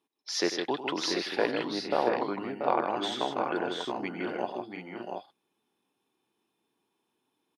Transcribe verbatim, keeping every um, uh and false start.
Cette autocéphale n'est pas reconnue par l'ensemble de la communion.